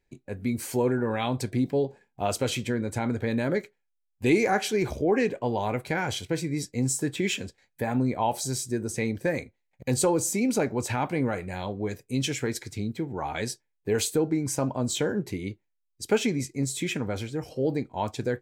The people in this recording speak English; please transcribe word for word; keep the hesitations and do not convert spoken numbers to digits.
being floated around to people, uh, especially during the time of the pandemic, they actually hoarded a lot of cash, especially these institutions. Family offices did the same thing. And so it seems like what's happening right now with interest rates continuing to rise, there's still being some uncertainty, especially these institutional investors, they're holding onto their